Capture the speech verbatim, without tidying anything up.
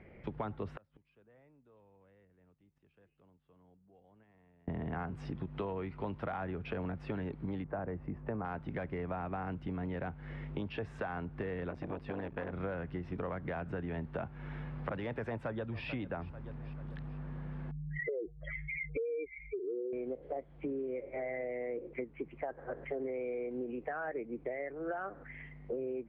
su quanto sta succedendo e le notizie certo non sono buone, eh, anzi tutto il contrario, c'è un'azione militare sistematica che va avanti in maniera incessante, la situazione per chi si trova a Gaza diventa praticamente senza via d'uscita. In effetti è intensificata l'azione militare di terra e